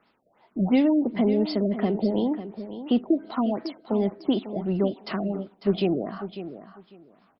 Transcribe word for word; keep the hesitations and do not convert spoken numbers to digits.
During the Peninsula Campaign, he took part in a siege of Yorktown, Virginia.